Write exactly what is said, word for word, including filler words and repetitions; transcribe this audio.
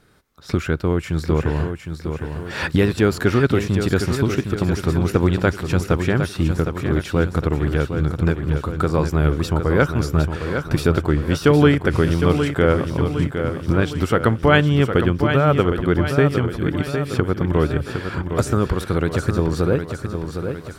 Слушай, это очень здорово, это очень здорово. Я тебе скажу, это я очень интересно слушать, очень потому что ну, мы с тобой не так часто общаемся, и как общаемся, человек, которого я, ну, ну, как казалось, знаю весьма поверхностно, ты все такой веселый, такой немножечко, знаешь, душа компании, пойдем туда, давай поговорим с этим, и все в этом роде. Основной вопрос, который я тебе хотел задать,